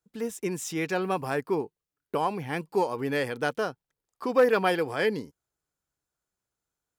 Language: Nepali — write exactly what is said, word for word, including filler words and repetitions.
प्लेस इन सिएटलमा भएको टम ह्याङ्कको अभिनय हेर्दा त खुबै रमाइलो भयो नि।